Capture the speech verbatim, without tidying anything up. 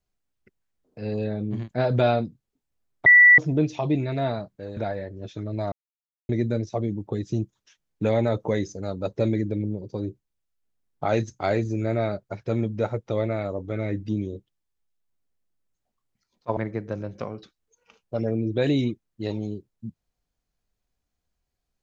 أم، مهم. أه، ب- من بين صحابي ان انا أه، لا يعني عشان انا مهم جدا ان صحابي يبقوا كويسين. لو انا كويس انا بهتم جدا بالنقطه دي. عايز عايز ان انا اهتم بده حتى وانا ربنا يديني يعني. طبعا جميل جدا اللي انت قلته. فانا بالنسبه لي يعني